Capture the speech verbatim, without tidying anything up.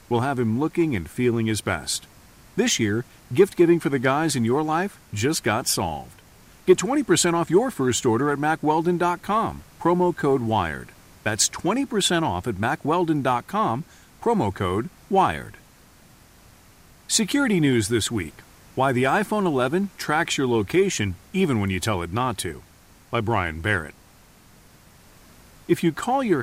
will have him looking and feeling his best. This year, gift giving for the guys in your life just got solved. Get twenty percent off your first order at Mack Weldon dot com, promo code WIRED. That's twenty percent off at Mack Weldon dot com, promo code WIRED. Security news this week. Why the iPhone eleven tracks your location even when you tell it not to, by Brian Barrett. If you call your